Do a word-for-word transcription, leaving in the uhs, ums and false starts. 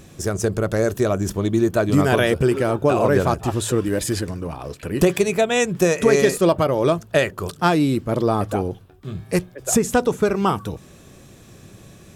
siamo sempre aperti alla disponibilità di, di una, una replica, qualora no, i fatti fossero diversi secondo altri. Tecnicamente tu hai eh... chiesto la parola, ecco, hai parlato mm. e esatto. sei stato fermato.